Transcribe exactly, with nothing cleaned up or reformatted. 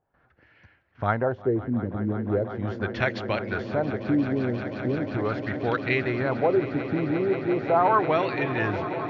Find our station, W N B X. Use the text button to send the T V in to us before eight a m What is the T V at this hour? Well, it is